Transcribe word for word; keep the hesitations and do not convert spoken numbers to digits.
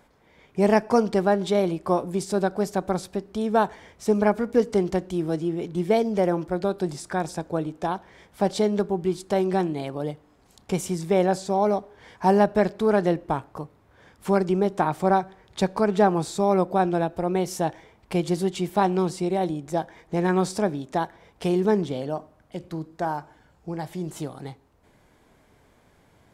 Il racconto evangelico, visto da questa prospettiva, sembra proprio il tentativo di, di vendere un prodotto di scarsa qualità facendo pubblicità ingannevole, che si svela solo all'apertura del pacco. Fuori di metafora, ci accorgiamo solo quando la promessa che Gesù ci fa non si realizza nella nostra vita, che il Vangelo è tutta una finzione.